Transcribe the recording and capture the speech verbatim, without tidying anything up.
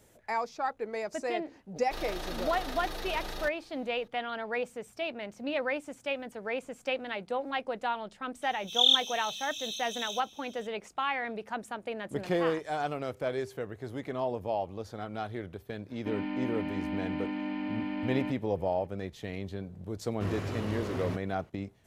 Al Sharpton may have but said decades ago. What, what's the expiration date then on a racist statement? To me, a racist statement's a racist statement. I don't like what Donald Trump said. I don't like what Al Sharpton says. And at what point does it expire and become something that's in the past? I don't know if that is fair, because we can all evolve. Listen, I'm not here to defend either either of these men, but many people evolve and they change, and what someone did ten years ago may not be